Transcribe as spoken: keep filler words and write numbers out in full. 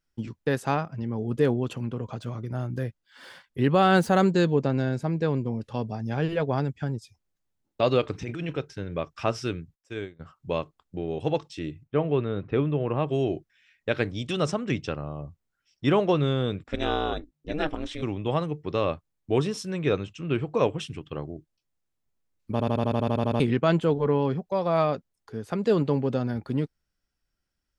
육 대 사 아니면 오 대 오 정도로 가져가긴 하는데 일반 사람들보다는 삼 대 운동을 더 많이 하려고 하는 편이지. 나도 약간 대근육 같은 막 가슴, 등, 막 뭐 허벅지 이런 거는 대운동으로 하고 약간 이 두나 삼 두 있잖아. 이런 거는 그냥 옛날 방식으로 운동하는 것보다 머신 쓰는 게 나는 좀 더 효과가 훨씬 좋더라고. 일반적으로 효과가 그 삼 대 운동보다는 근육